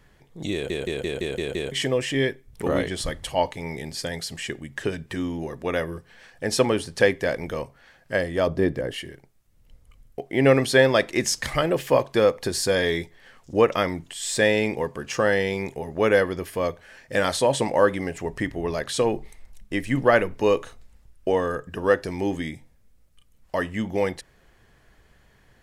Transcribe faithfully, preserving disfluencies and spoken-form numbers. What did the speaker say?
Yeah, yeah, yeah, yeah, yeah, yeah. Fictional shit, but right. we're just like talking and saying some shit we could do or whatever. And somebody's to take that and go, hey, y'all did that shit. You know what I'm saying? Like, it's kind of fucked up to say what I'm saying or portraying or whatever the fuck. And I saw some arguments where people were like, so if you write a book or direct a movie, are you going to